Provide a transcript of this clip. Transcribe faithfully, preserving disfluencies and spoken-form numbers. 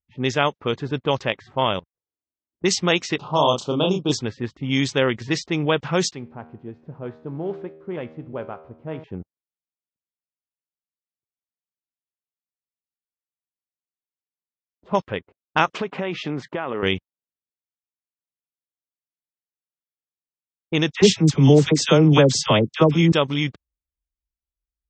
and is output as a .x file. This makes it hard for many businesses to use their existing web hosting packages to host a Morphic created web application. Topic: Applications Gallery. In addition to Morphic's own website w w w